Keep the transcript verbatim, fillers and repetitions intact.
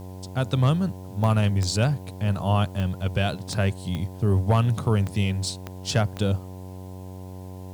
At the moment, my name is Zach, and I am about to take you through First Corinthians chapter